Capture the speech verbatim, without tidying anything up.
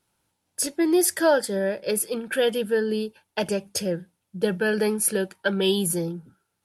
Japanese culture is incredibly addictive. Their buildings look amazing.